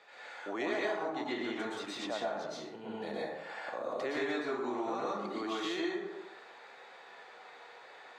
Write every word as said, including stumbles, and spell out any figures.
왜 한국이 이런 좀 심시한지. 음. 네네. 어, 대외적으로는 이것이